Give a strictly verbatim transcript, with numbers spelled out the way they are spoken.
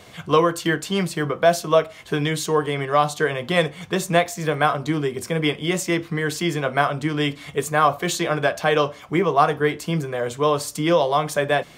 lower tier teams here, but best of luck to the new Soar Gaming roster. And again, this next season of Mountain Dew League, it's going to be an E S E A Premier season of Mountain Dew League. It's now officially under that title. We have a lot of great teams in there, as well as Steel alongside that.